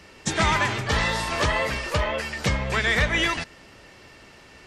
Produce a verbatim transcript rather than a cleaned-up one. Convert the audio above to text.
Whenever you